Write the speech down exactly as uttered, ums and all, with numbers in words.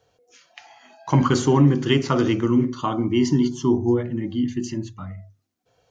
Kompressoren mit Drehzahlregelung tragen wesentlich zur hohe Energieeffizienz bei.